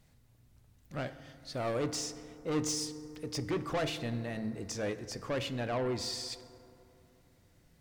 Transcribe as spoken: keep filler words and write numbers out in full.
Right. So it's it's it's a good question, and it's a it's a question that always